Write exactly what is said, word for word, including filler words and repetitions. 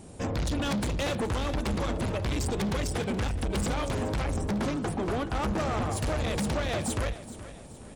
Reaching out to everyone with the work, from the east to the west to the north to the south. Christ is the king, is the one above. Spread, spread, spread.